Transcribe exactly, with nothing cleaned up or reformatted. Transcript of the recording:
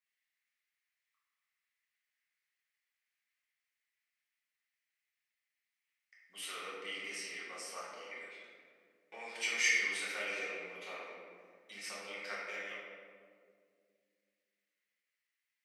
Bu sırada bilge sihirbaz sahneye girer. Oh çok şükür bu sefer de canımı kurtardın. İnsanların katliam